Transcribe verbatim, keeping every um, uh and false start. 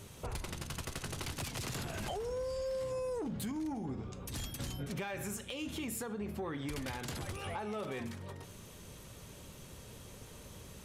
Oh, dude. Guys, this A K seventy-four U, man. I love it.